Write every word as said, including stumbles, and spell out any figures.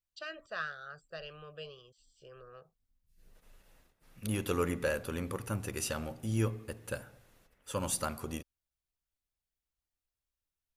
Senza staremmo benissimo. Io te lo ripeto, l'importante è che siamo io e te. Sono stanco di